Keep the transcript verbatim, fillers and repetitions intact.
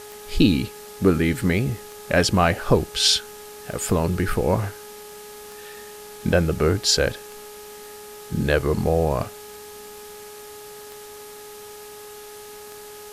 He, believe me, as my hopes have flown before." Then the bird said, "Nevermore."